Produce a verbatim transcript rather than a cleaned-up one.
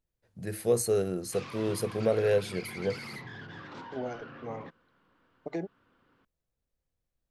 des fois, ça, ça peut, ça peut mal réagir, tu vois. Ouais, ouais. Ok.